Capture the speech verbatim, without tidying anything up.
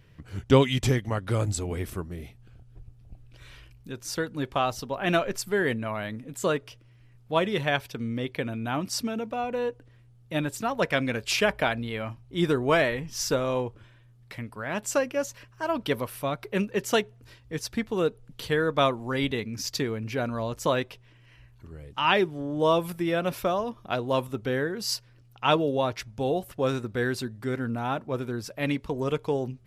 Don't you take my guns away from me. It's certainly possible. I know, it's very annoying. It's like, why do you have to make an announcement about it? And it's not like I'm going to check on you either way. So congrats, I guess. I don't give a fuck. And it's like, it's people that care about ratings too in general. It's like, right. I love the N F L. I love the Bears. I will watch both, whether the Bears are good or not, whether there's any political